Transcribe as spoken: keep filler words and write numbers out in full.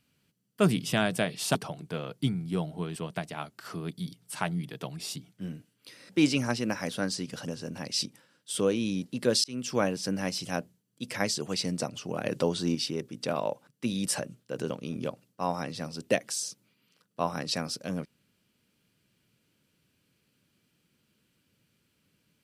到底现在在上同的应用，或者说大家可以参与的东西？嗯，毕竟它现在还算是一个很的生态系，所以一个新出来的生态系，它一开始会先长出来的都是一些比较第一层的这种应用，包含像是 D E X， 包含像是 N F T。